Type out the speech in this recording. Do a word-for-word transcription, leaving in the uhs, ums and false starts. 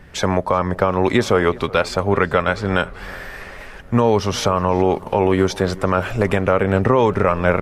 Sen mukaan, mikä on ollut iso juttu tässä Hurricanesin nousussa, on ollut, ollut justiinsa tämä legendaarinen Roadrunner